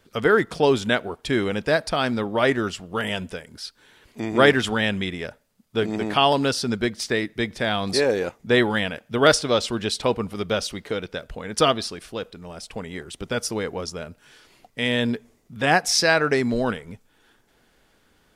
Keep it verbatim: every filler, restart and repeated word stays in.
a very closed network too. And at that time, the writers ran things. Mm-hmm. Writers ran media. The mm-hmm. the columnists in the big state, big towns, yeah, yeah. they ran it. The rest of us were just hoping for the best we could at that point. It's obviously flipped in the last twenty years, but that's the way it was then. And that Saturday morning,